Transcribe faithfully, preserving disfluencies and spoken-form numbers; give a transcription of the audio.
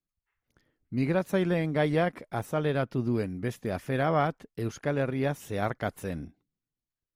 Migratzaileen gaiak azaleratu duen beste afera bat Euskal Herria zeharkatzen.